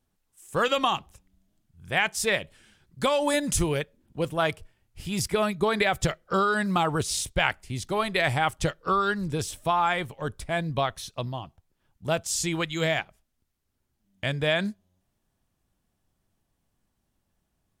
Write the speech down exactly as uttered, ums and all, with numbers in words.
for the month. That's it. Go into it with like, he's going, going to have to earn my respect. He's going to have to earn this five or ten bucks a month. Let's see what you have. And then